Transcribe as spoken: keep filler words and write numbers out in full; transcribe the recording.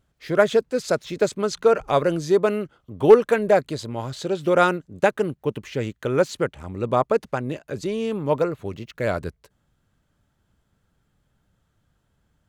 شُراہ شیتھ تہٕ ستشیٖتھس منٛز کٔر اورنگ زیبن گولکنڈہ کِس محاصرس دوران دکن قطب شاہی قلعس پٮ۪ٹھ حملہٕ باپتھ پننہِ عظیم مۄغل فوجٕچ قیادت۔